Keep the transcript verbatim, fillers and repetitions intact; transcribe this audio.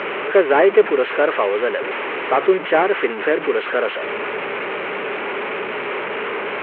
ताका जायते पुरस्कार फावो जाल्यात, तातूंत चार फिल्मफेअर पुरस्कार आसात.